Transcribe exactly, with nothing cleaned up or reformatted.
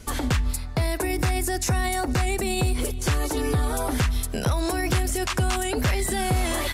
Every day's a trial, baby. We told you no, no more games, you're going crazy.